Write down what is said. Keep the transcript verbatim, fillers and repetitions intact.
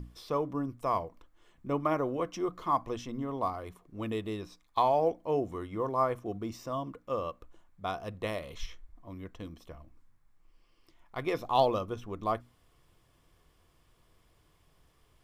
sobering thought. No matter what you accomplish in your life, when it is all over, your life will be summed up by a dash on your tombstone. I guess all of us would like